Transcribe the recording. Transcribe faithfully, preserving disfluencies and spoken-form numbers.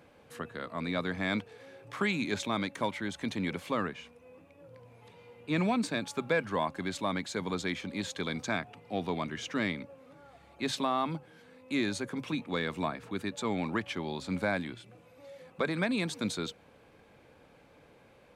Africa, on the other hand, pre-Islamic cultures continue to flourish. In one sense, the bedrock of Islamic civilization is still intact, although under strain. Islam is a complete way of life with its own rituals and values. But in many instances,